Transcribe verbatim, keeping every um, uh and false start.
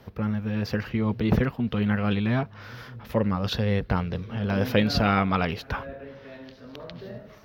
Los planes de Sergio Pellicer junto a Einar Galilea ha formado ese tándem en la defensa malaguista.